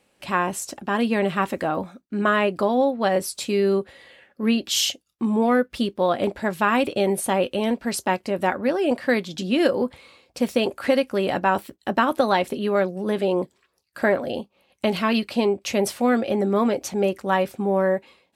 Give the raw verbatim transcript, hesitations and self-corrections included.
podcast about a year and a half ago, my goal was to reach more people and provide insight and perspective that really encouraged you to think critically about, about the life that you are living currently and how you can transform in the moment to make life more